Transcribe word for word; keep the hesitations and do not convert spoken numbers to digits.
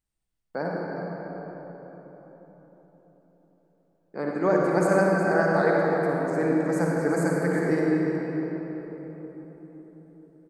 فاهم؟ يعني دلوقتي مثلا انا تعبت ونزلت مثلا، زي مثلا فكره ايه،